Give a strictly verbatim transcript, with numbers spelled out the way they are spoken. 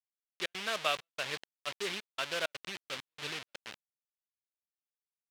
त्यांना बाबासाहेब असेही आदरार्थी संबोधले जाते.